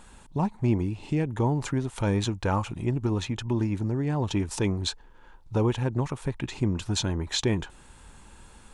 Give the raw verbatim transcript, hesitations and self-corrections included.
Like Mimi, he had gone through the phase of doubt and inability to believe in the reality of things, though it had not affected him to the same extent.